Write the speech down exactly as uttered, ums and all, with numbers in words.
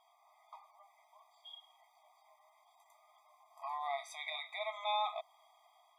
Alright, so we got a good amount of